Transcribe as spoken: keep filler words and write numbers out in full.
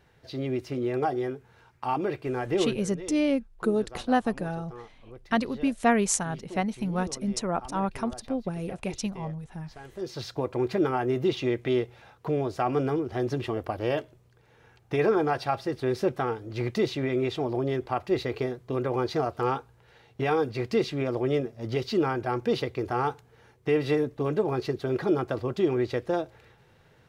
She is a dear, good, clever girl, and it would be very sad if anything were to interrupt our comfortable way of getting on with her.